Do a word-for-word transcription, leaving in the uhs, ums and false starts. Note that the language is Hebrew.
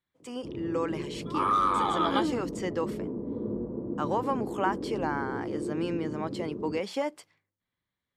לא להשקיע. זה, זה ממש יוצא דופן. הרוב המוחלט של היזמים, יזמות שאני פוגשת,